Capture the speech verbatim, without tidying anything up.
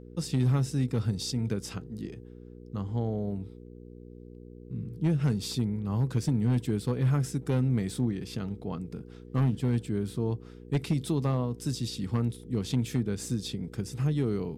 其实它是一个很新的产业，然后嗯，因为很新，然后可是你会觉得说，哎、欸，它是跟美术也相关的，然后你就会觉得说，哎、欸，可以做到自己喜欢、有兴趣的事情，可是它又有